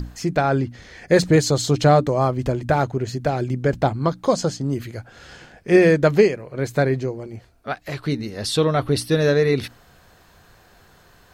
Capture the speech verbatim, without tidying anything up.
tali è spesso associato a vitalità, curiosità, libertà. Ma cosa significa eh, davvero restare giovani? E quindi è solo una questione di avere il